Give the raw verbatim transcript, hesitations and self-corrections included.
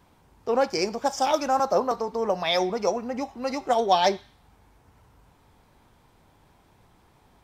Tôi nói chuyện tôi khách sáo với nó, nó tưởng đâu tôi tôi là mèo, nó dụ nó vuốt nó vuốt râu hoài.